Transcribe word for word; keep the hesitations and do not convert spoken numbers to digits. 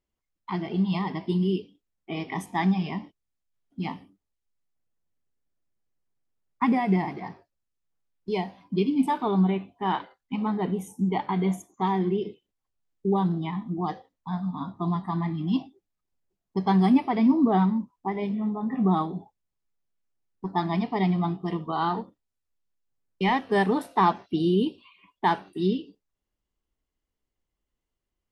agak ini ya, agak tinggi eh, kastanya ya. Ya. Ada, ada, ada. Ya, jadi misal kalau mereka memang nggak bisa, nggak ada sekali uangnya buat uh, pemakaman ini, tetangganya pada nyumbang, pada nyumbang kerbau. Tetangganya pada nyumbang kerbau. Ya, terus tapi, tapi